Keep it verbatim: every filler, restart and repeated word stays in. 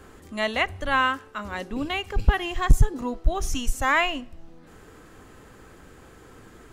nga letra ang adunay kapareha sa grupo sisay?